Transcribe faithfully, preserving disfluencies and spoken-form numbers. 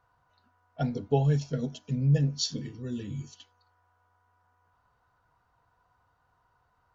And the boy felt immensely relieved.